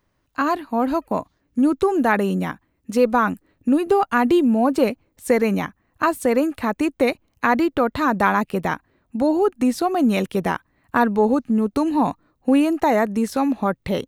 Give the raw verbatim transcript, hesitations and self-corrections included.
ᱟᱨ ᱦᱚᱲ ᱦᱚᱸᱠᱚ ᱧᱩᱛᱩᱢ ᱫᱟᱲᱮᱭᱟᱹᱧᱟᱹ ᱡᱮ ᱵᱟᱝ ᱱᱩᱭ ᱫᱚ ᱟᱹᱰᱤ ᱢᱚᱸᱡᱽ ᱮ ᱥᱮᱨᱮᱧᱟ ᱟᱨ ᱥᱮᱨᱮᱧ ᱠᱷᱟᱹᱛᱤᱨ ᱛᱮ ᱟᱹᱰᱤ ᱴᱚᱴᱷᱟ ᱫᱟᱬᱟ ᱠᱮᱫᱟ, ᱵᱚᱦᱩᱛ ᱫᱤᱥᱚᱢ ᱮ ᱧᱮᱞ ᱠᱮᱫᱟ ᱟᱨ ᱵᱚᱦᱩᱛ ᱧᱩᱛᱩᱢ ᱦᱚᱸ ᱦᱩᱭᱮᱱ ᱛᱟᱭᱟ ᱫᱤᱥᱚᱢ ᱦᱚᱲ ᱴᱷᱮᱡ ᱾